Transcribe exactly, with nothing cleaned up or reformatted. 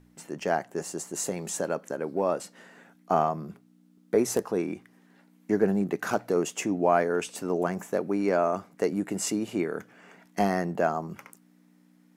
The jack, this is the same setup that it was. Um, basically, you're going to need to cut those two wires to the length that we uh, that you can see here, and um,